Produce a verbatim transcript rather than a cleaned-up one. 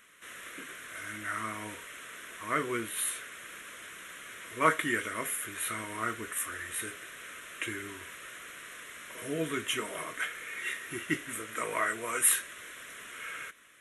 And how I was lucky enough, is how I would phrase it, to hold a job, even though I was